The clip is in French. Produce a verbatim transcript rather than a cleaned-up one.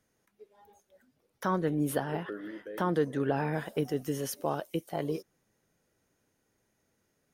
Tant de misère, tant de douleur et de désespoir étalés